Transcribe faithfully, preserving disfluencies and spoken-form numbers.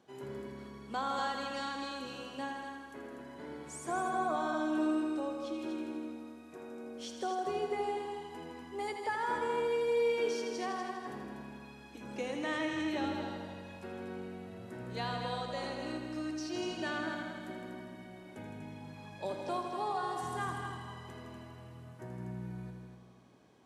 周りがみんな騒ぐとき一人で寝たりしちゃいけないよ。野暮で無口な男はさ